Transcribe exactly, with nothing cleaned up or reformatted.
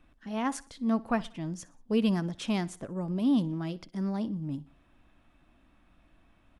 I asked no questions, waiting on the chance that Romaine might enlighten me.